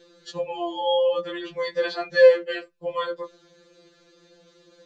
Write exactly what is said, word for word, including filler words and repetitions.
Somos, también es muy interesante ver cómo el